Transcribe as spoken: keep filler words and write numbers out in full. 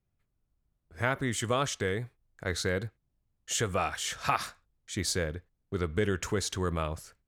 Happy Shavash Day, I said. Shavash, ha, she said, with a bitter twist to her mouth.